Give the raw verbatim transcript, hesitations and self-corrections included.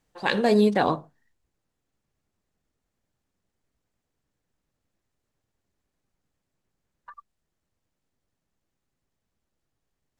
Khoảng bao nhiêu độ?